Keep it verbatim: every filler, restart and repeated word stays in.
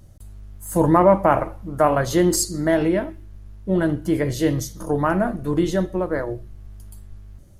Formava part de la gens Mèlia, una antiga gens romana d'origen plebeu.